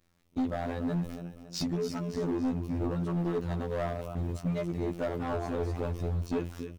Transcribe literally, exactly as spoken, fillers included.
이 말에는 지금 상태로는 이런 정도의 단어가 생략되어 있다는 것을 의미하죠. 즉